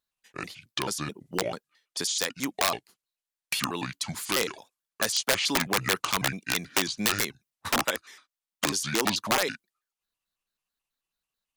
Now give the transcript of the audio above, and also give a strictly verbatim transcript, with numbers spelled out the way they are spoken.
and he doesn't want to set you up purely to fail, especially when they're coming in his name. Right? This deal is great.